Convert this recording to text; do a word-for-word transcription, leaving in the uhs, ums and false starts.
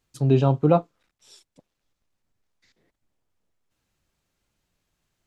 sont déjà un peu là.